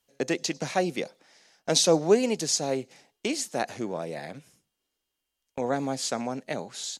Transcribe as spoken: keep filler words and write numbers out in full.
addicted behaviour. And so we need to say, is that who I am? Or am I someone else?